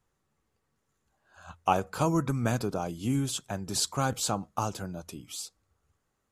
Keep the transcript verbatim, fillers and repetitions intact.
I'll cover the method I use and describe some alternatives.